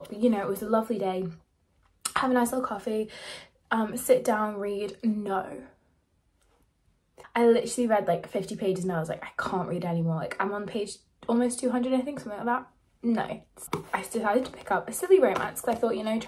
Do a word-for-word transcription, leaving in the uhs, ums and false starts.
you know, it was a lovely day, have a nice little coffee, um, sit down, read. No. I literally read like fifty pages and I was like, I can't read anymore. Like I'm on page almost two hundred, I think, something like that. No. I decided to pick up a silly romance because I thought, you know,